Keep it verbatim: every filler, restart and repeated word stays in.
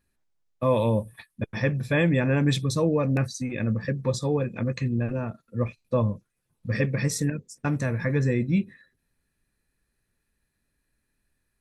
اه اه. بحب، فاهم يعني، انا مش بصور نفسي، انا بحب اصور الاماكن اللي انا رحتها. بحب احس ان انا بستمتع بحاجه زي دي.